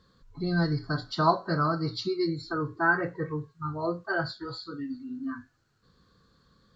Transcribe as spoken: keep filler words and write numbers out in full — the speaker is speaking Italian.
Prima di far ciò, però, decide di salutare per l'ultima volta la sua sorellina.